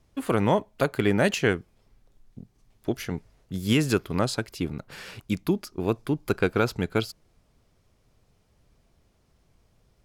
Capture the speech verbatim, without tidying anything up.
цифры, но так или иначе, в общем, ездят у нас активно. И тут, вот тут-то как раз, мне кажется,